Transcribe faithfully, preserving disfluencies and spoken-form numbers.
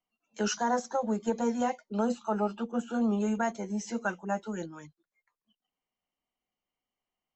Euskarazko Wikipediak noizko lortuko zuen milioi bat edizio kalkulatu genuen.